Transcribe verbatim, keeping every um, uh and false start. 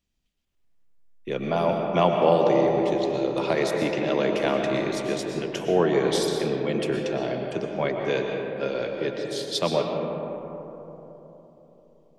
Yeah, Mount Mount Baldy, which is the, the highest peak in L A County, is just notorious in the winter time to the point that uh, it's somewhat